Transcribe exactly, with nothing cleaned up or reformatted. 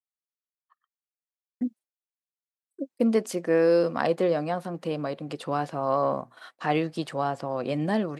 근데 지금 아이들 영양 상태 막 이런 게 좋아서 발육이 좋아서 옛날 우리